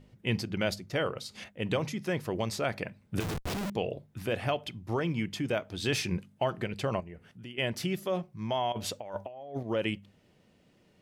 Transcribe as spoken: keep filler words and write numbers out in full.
into domestic terrorists. And don't you think for one second that the people that helped bring you to that position aren't going to turn on you. The Antifa mobs are already